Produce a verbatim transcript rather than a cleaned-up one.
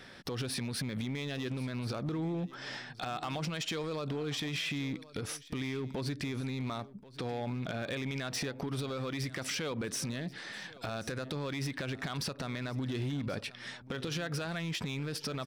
to, že si musíme vymieňať jednu menu za druhú a, a možno ešte oveľa dôležitejší vplyv pozitívny má to eliminácia kurzového rizika všeobecne, a teda toho rizika, že kam sa tá mena bude hýbať. Pretože ak zahraničný investor